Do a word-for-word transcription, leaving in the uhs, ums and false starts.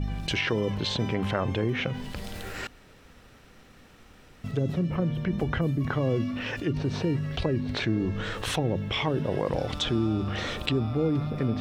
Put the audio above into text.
to shore up the sinking foundation. That sometimes people come because it's a safe place to fall apart a little, to give voice and